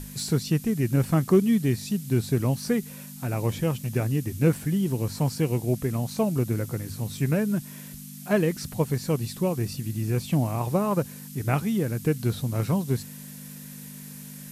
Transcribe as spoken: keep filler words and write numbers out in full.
Société des Neuf Inconnus décide de se lancer à la recherche du dernier des neuf livres censés regrouper l'ensemble de la connaissance humaine. Alex, professeur d'histoire des civilisations à Harvard, et Marie à la tête de son agence de